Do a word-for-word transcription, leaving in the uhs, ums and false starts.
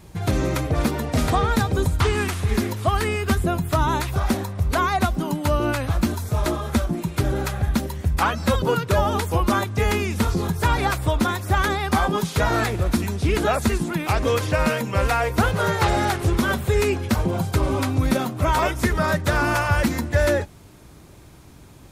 Born of the Spirit, Holy Ghost and fire, light of the world, and double door for my days, tire for my time. I will shine until Jesus is real. I go shine my light from my head to my feet. I was born with a price. Until my dying day.